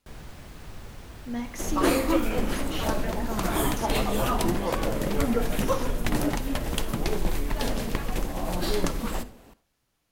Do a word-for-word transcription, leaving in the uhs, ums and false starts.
Maxi.